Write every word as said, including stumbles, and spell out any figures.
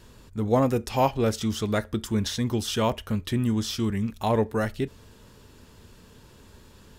The one at the top lets you select between single shot, continuous shooting, auto bracket,